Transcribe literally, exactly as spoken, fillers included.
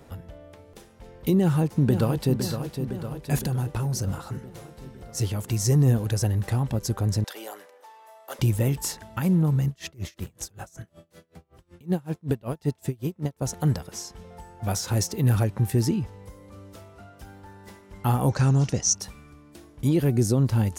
Innehalten bedeutet, öfter mal Pause machen, sich auf die Sinne oder seinen Körper zu konzentrieren und die Welt einen Moment stillstehen zu lassen. Innehalten bedeutet für jeden etwas anderes. Was heißt Innehalten für Sie? A O K Nordwest. Ihre Gesundheit